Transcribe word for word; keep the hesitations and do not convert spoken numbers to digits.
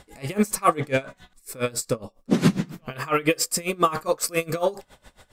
against Harrogate first up. And Harrogate's team, Mark Oxley in goal,